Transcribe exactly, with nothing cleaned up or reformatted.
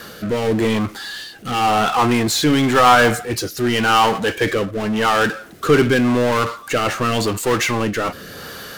ball game. Uh, on the ensuing drive, it's a three and out. They pick up one yard. Could have been more. Josh Reynolds unfortunately dropped